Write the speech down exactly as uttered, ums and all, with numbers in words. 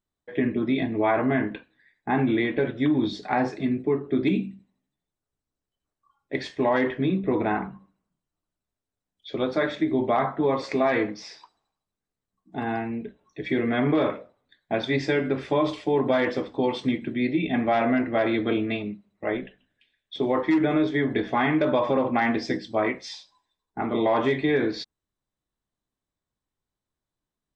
into the environment and later use as input to the exploit me program. So let's actually go back to our slides, and if you remember, as we said, the first four bytes of course need to be the environment variable name, right? So what we've done is we've defined a buffer of ninety-six bytes, and the logic is